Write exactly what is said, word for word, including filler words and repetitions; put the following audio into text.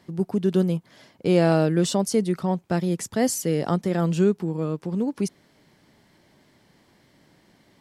beaucoup de données. Et euh, le chantier du Grand Paris Express, c'est un terrain de jeu pour, pour nous. Puis